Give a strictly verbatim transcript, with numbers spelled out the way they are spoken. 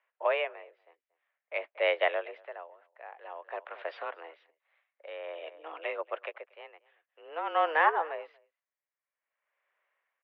Oye, me dice, este, ya le oliste la boca, la boca al profesor, me dice. Eh, no, le digo, ¿por qué? ¿Qué tiene? No, no, nada, me dice.